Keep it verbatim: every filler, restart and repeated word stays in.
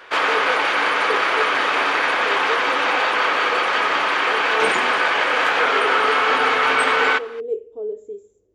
Formulate policies.